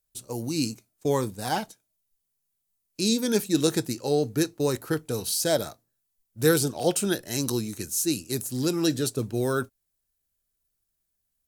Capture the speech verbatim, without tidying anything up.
a week for that? Even if you look at the old BitBoy crypto setup, there's an alternate angle you could see. It's literally just a board